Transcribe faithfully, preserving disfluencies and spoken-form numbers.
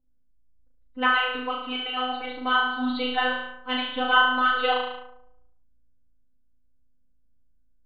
Live વકીલ ઓફિસમાં શું શીખવું અને જવાબ માંગ્યો.